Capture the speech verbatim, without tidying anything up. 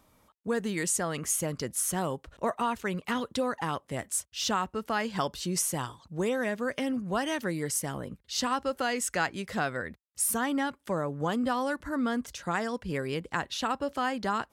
Whether you're selling scented soap or offering outdoor outfits, Shopify helps you sell. Wherever and whatever you're selling, Shopify's got you covered. Sign up for a one dollar per month trial period at shopify dot